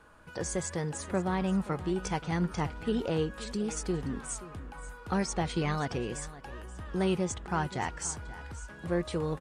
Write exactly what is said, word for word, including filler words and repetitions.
Assistance providing for B Tech M Tech P H D students. Our specialities. Latest projects. Virtual